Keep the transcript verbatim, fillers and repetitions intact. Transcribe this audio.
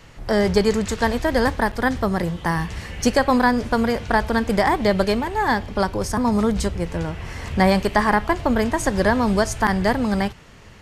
E, jadi rujukan itu adalah peraturan pemerintah. Jika pemeran, pemer, peraturan tidak ada, bagaimana pelaku usaha mau merujuk gitu loh. Nah, yang kita harapkan pemerintah segera membuat standar mengenai